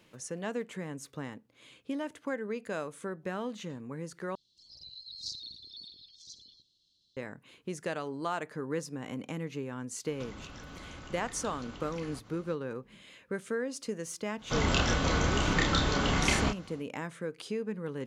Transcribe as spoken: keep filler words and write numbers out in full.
Another transplant. He left Puerto Rico for Belgium, where his girl there. He's got a lot of charisma and energy on stage. That song, Bones Boogaloo, refers to the statue of a saint in the Afro-Cuban religion.